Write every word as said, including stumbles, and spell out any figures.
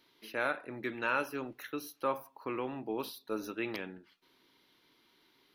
im Gymnasium Christoph Columbus das Ringen.